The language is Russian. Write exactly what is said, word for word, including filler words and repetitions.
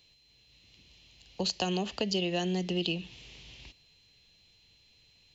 установка деревянной двери